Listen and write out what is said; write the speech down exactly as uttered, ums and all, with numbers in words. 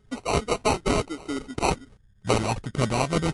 Ist der achte Kadaver das